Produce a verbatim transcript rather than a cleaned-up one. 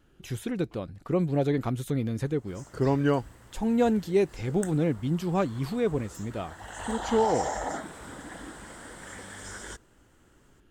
뉴스를 듣던 그런 문화적인 감수성이 있는 세대고요. 그럼요. 청년기의 대부분을 민주화 이후에 보냈습니다. 그렇죠.